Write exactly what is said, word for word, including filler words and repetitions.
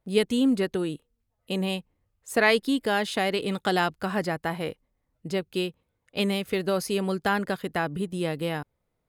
یتیم جتوئی انہیں سرائیکی کا شاعر انقلاب کہا جاتا ہے جبکہ انہیں فردوسی ملتان کا خطاب بھی دیا گیا ۔